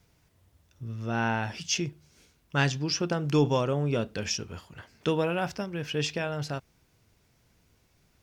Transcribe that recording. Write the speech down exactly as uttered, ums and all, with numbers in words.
و هیچی، مجبور شدم دوباره اون یادداشت رو بخونم. دوباره رفتم رفرش کردم صفحه